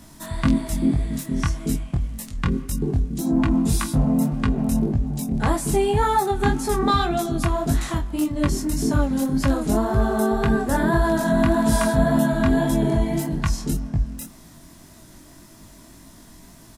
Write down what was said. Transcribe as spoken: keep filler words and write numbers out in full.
I see all of the tomorrows, all the happiness and sorrows of our lives.